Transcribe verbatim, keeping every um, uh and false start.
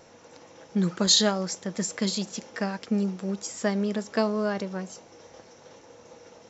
Ну пожалуйста да скажите как нибудь сами разговаривать